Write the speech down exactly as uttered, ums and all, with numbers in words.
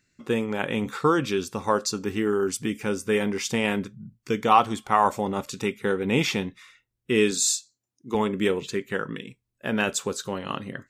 thing that encourages the hearts of the hearers because they understand the God who's powerful enough to take care of a nation is going to be able to take care of me. And that's what's going on here.